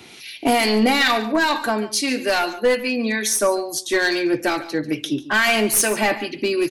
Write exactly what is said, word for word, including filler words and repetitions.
And now, welcome to the Living Your Soul's Journey with Doctor Vicki. I am so happy to be with